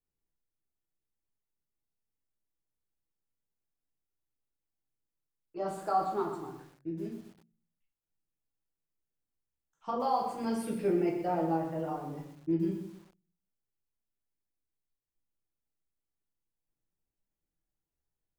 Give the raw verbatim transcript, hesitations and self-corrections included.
Yastık altına atmak. Hı hı. Halı altına süpürmek derler herhalde. Hı hı.